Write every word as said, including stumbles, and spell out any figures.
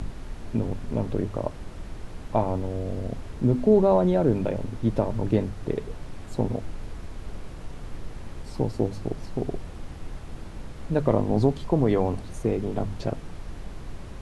の、なんというか、あの、向こう側にあるんだよね、ギターの弦って。その、そうそうそうそう。だから覗き込むような姿勢になっちゃう。